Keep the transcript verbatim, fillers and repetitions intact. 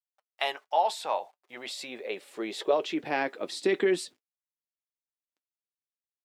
And also, you receive a free Squelchy pack of stickers.